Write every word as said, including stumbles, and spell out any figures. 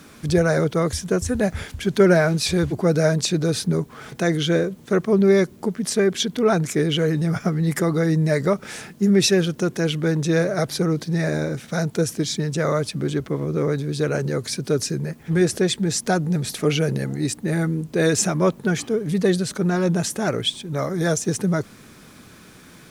wdzielają tą oksytocynę, przytulając się, układając się do snu. Także proponuję kupić sobie przytulankę, jeżeli nie mam nikogo innego i myślę, że to też będzie absolutnie fantastycznie działać i będzie powodować wydzielanie oksytocyny. My jesteśmy stadnym stworzeniem. Istnieje samotność, to widać doskonale na starość. No, ja jestem